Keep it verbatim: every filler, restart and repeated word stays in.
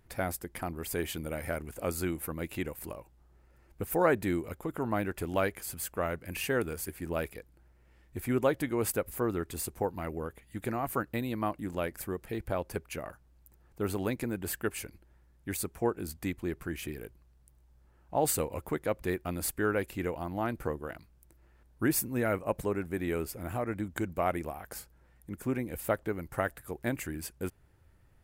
fantastic conversation that I had with Azu from Aikido Flow. Before I do, a quick reminder to like, subscribe, and share this if you like it. If you would like to go a step further to support my work, you can offer any amount you like through a PayPal tip jar. There's a link in the description. Your support is deeply appreciated. Also, a quick update on the Spirit Aikido online program. Recently, I have uploaded videos on how to do good body locks, including effective and practical entries as